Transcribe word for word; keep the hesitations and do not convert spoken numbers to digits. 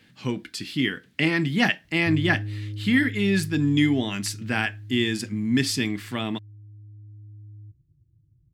hope to hear. And yet, and yet, here is the nuance that is missing from